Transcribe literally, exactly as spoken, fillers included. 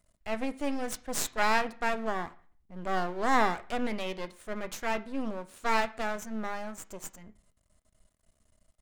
Everything was prescribed by law, and the law emanated from a tribunal five thousand miles distant.